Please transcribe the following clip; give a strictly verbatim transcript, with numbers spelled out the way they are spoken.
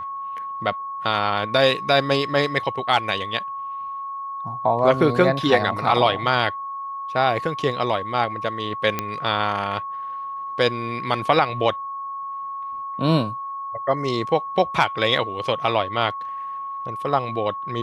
แบบอ่าได้ได้ไม่ไม่ไม่ครบทุกอันนะอย่างเงี้ยอ๋อเขาก็แล้วคือเครื่อมีเงื่อนไขงเคียงอ่ะมันอของเขาร่อยมากใช่เครื่องเคียงอร่อยมากมันจะมีเป็นอ่าเป็นมันฝรั่งบดอืมแล้วก็มีพวกพวกผักอะไรเงี้ยโอ้โหสดอร่อยมากมันฝรั่งบดมี